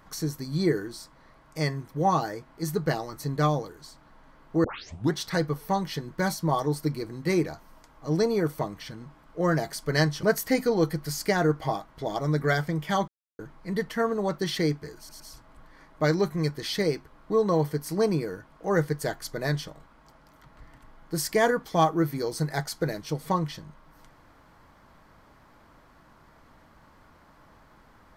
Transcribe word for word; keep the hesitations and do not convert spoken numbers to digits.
X is the years, and Y is the balance in dollars. Where which type of function best models the given data, a linear function or an exponential? Let's take a look at the scatter plot on the graphing calculator and determine what the shape is. By looking at the shape, we'll know if it's linear or if it's exponential. The scatter plot reveals an exponential function.